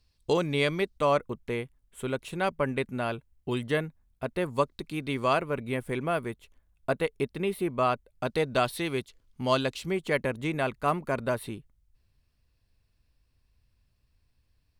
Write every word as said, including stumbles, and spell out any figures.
ਉਹ ਨਿਯਮਿਤ ਤੌਰ ਉੱਤੇ ਸੁਲਕਸ਼ਨਾ ਪੰਡਿਤ ਨਾਲ 'ਉਲਝਨ' ਅਤੇ 'ਵਕਤ ਕੀ ਦੀਵਾਰ' ਵਰਗੀਆਂ ਫਿਲਮਾਂ ਵਿੱਚ ਅਤੇ 'ਇਤਨੀ ਸੀ ਬਾਤ' ਅਤੇ 'ਦਾਸੀ' ਵਿੱਚ ਮੌਲਕਸ਼ਮੀ ਚੈਟਰਜੀ ਨਾਲ ਕੰਮ ਕਰਦਾ ਸੀ।